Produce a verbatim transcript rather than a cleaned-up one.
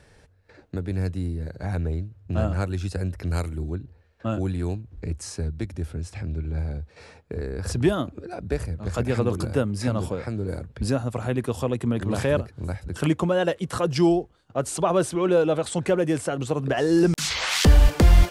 ما بين هذه عامين من آه. النهار اللي جيت عندك النهار الاول آه. واليوم اتس بيج ديفرنس الحمد لله. سي بيان لا بخير القضيه غادي لقدام مزيان اخويا الحمد لله يا ربي مزيان. حنا فرحانين لك اخويا الله يكمل لك بالخير. خليكم معنا على ايت راديو هذا الصباح باش تسمعوا لا فيرسون كامله ديال الساعه باش معلم